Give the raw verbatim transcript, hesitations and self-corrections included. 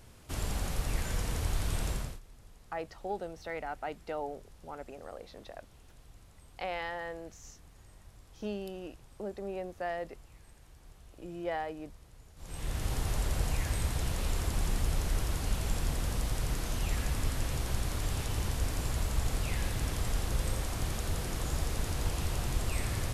I told him straight up, I don't want to be in a relationship. And he looked at me and said, yeah, you